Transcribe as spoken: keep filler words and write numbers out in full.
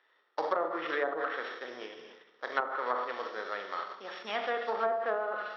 opravdu žili jako křesťané, tak nás to vlastně moc nezajímá. Jasně, to je pohled